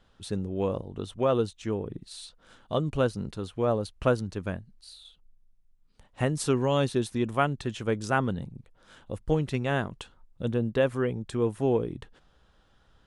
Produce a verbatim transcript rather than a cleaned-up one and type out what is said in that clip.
in the world as well as joys, unpleasant as well as pleasant events. Hence arises the advantage of examining, of pointing out, and endeavouring to avoid